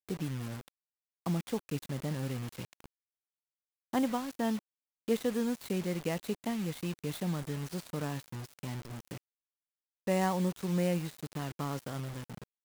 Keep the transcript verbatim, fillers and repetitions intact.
de bilmiyordu. Ama çok geçmeden öğrenecekti. Hani bazen yaşadığınız şeyleri gerçekten yaşayıp yaşamadığınızı sorarsınız kendinize. Veya unutulmaya yüz tutar bazı anılarınız.